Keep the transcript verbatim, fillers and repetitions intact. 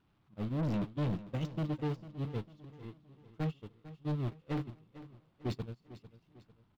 by using being nicely based image impression, video, everything. Prisoners, prisoners, prisoners.